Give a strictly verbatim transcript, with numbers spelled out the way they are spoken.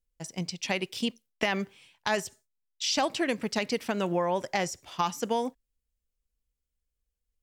and to try to keep them as sheltered and protected from the world as possible.